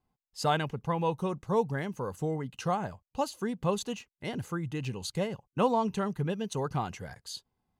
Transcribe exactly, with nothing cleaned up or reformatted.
Sign up with promo code PROGRAM for a four-week trial, plus free postage and a free digital scale. No long-term commitments or contracts.